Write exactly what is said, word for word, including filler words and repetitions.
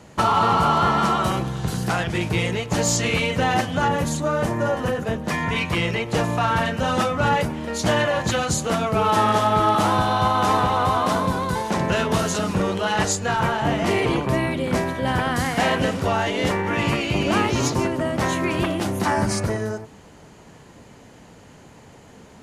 I'm beginning to see that life's worth the living, beginning to find the right instead of just the wrong. There was a moon last night, pretty bird in flight, and a quiet breeze flies through the trees. I still